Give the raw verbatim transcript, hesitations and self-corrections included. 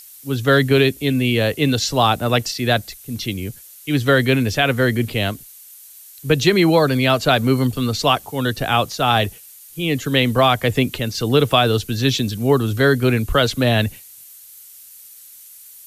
was very good at, in the uh, in the slot, and I'd like to see that continue. He was very good and has had a very good camp. But Jimmy Ward on the outside, moving from the slot corner to outside, he and Tremaine Brock, I think, can solidify those positions. And Ward was very good in press man.